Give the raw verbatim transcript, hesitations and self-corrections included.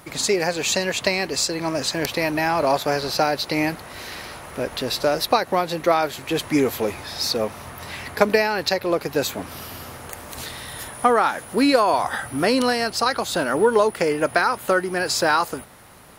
You can see it has a center stand. It's sitting on that center stand now. It also has a side stand. But just uh, this bike runs and drives just beautifully. So come down and take a look at this one. Alright, we are Mainland Cycle Center. We're located about thirty minutes south of